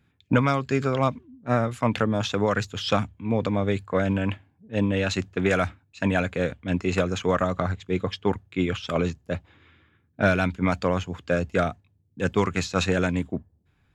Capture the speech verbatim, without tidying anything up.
No me oltiin tuolla Font-Romeussa vuoristossa muutama viikko ennen, ennen ja sitten vielä sen jälkeen mentiin sieltä suoraan kahdeksi viikoksi Turkkiin, jossa oli sitten lämpimät olosuhteet ja, ja Turkissa siellä niin kuin